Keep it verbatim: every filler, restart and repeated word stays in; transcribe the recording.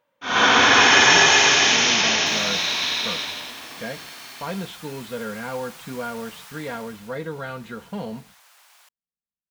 Okay? Find the schools that are an hour, two hours, three hours right around your home.